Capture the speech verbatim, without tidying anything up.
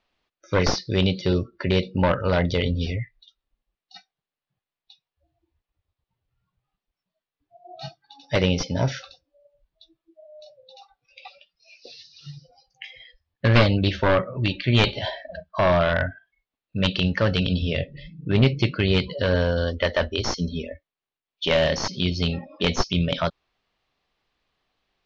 First, we need to create more larger in here. I think it's enough. Then before we create or making coding in here, we need to create a database in here, just using P H P my